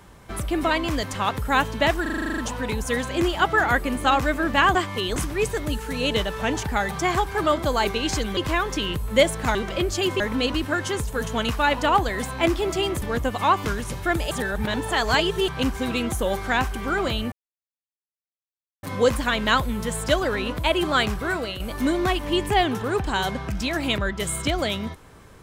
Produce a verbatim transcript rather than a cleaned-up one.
Combining the top craft beverage producers in the Upper Arkansas River Valley, Hales recently created a punch card to help promote the libation in County. This card in Chaffee may be purchased for twenty-five dollars and contains worth of offers from including Soul Craft Brewing, Woods High Mountain Distillery, Eddie Line Brewing, Moonlight Pizza and Brew Pub, Deerhammer Distilling,